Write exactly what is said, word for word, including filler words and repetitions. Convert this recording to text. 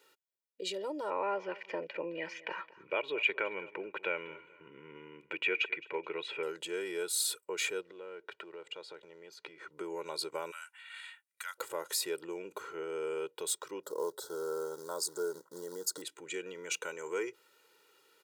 Zielona oaza w centrum miasta. Bardzo ciekawym punktem wycieczki po Grosfeldzie jest osiedle, które w czasach niemieckich było nazywane Gackwachsiedlung. To skrót od nazwy niemieckiej spółdzielni mieszkaniowej.